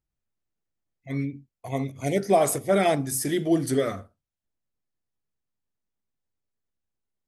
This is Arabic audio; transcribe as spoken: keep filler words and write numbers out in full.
هن... هن... هنطلع سفاري عند الثري بولز بقى.